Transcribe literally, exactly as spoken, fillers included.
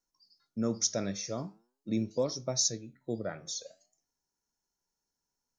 No obstant això, l'impost va seguir cobrant-se.